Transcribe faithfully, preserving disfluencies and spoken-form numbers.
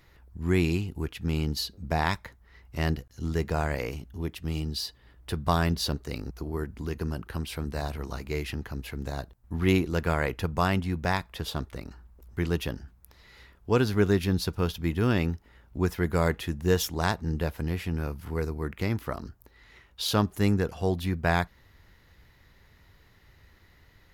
re, which means back, and ligare, which means to bind something. The word ligament comes from that, or ligation comes from that. Re-ligare, to bind you back to something. Religion. What is religion supposed to be doing with regard to this Latin definition of where the word came from? Something that holds you back.